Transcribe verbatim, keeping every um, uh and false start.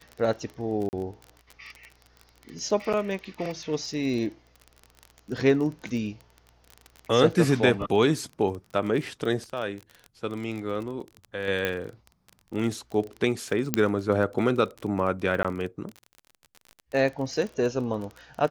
Pra tipo... Só pra meio que como se fosse... renutrir. Antes e forma. Depois, pô, tá meio estranho isso aí. Se eu não me engano, é... um escopo tem seis gramas. Eu recomendo tomar diariamente, não? É, com certeza, mano. Até